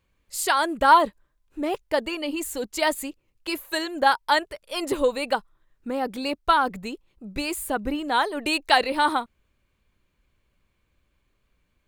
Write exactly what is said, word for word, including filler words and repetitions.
ਸ਼ਾਨਦਾਰ! ਮੈਂ ਕਦੇ ਨਹੀਂ ਸੋਚਿਆ ਸੀ ਕੀ ਫ਼ਿਲਮ ਦਾ ਅੰਤ ਇੰਜ ਹੋਵੇਗਾ। ਮੈਂ ਅਗਲੇ ਭਾਗ ਦੀ ਬੇਸਬਰੀ ਨਾਲ ਉਡੀਕ ਕਰ ਰਿਹਾ ਹਾਂ।